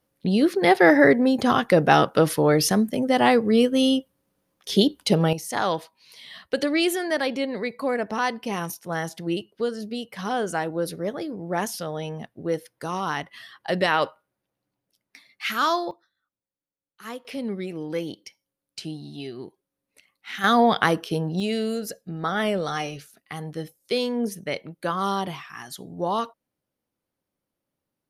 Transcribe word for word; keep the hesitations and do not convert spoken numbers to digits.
you've never heard me talk about before, something that I really keep to myself. But the reason that I didn't record a podcast last week was because I was really wrestling with God about how I can relate to you, how I can use my life and the things that God has walked